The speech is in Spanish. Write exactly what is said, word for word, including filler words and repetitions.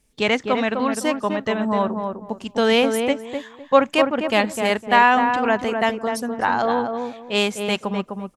¿Quieres comer dulce? Cómete mejor un poquito de este. ¿Por qué? Porque al ser tan un chocolate tan concentrado, este, como, como